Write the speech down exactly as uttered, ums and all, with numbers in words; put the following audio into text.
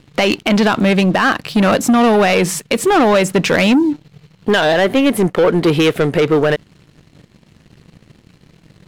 they ended up moving back. You know, it's not always it's not always the dream. No, and I think it's important to hear from people when it